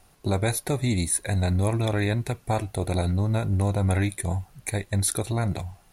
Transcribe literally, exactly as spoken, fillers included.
La besto vivis en la nordorienta parto de la nuna Nordameriko kaj en Skotlando.